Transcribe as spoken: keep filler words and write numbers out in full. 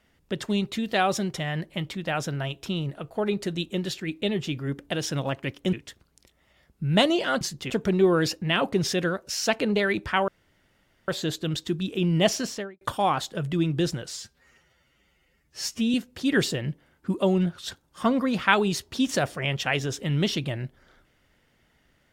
between two thousand ten and two thousand nineteen, according to the industry energy group Edison Electric Institute. Many entrepreneurs now consider secondary power systems to be a necessary cost of doing business. Steve Peterson, who owns Hungry Howie's pizza franchises in Michigan,